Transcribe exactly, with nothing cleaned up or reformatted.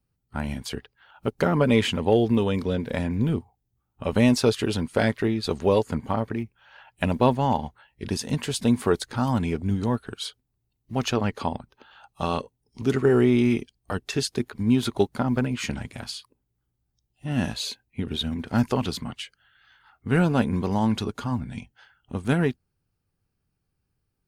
I answered. "A combination of old New England and new, of ancestors and factories, of wealth and poverty, and above all it is interesting for its colony of New Yorkers. What shall I call it? A literary, artistic, musical combination, I guess." "Yes," he resumed, "I thought as much. Vera Lytton belonged to the colony. A very